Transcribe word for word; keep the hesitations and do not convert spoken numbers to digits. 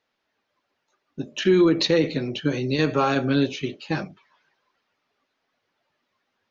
The two were taken to a nearby military camp.